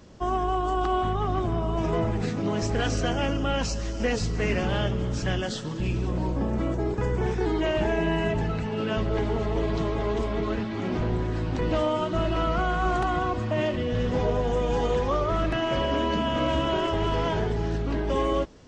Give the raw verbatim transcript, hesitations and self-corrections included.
Nuestras almas de esperanza las unió el amor, todo lo perdona.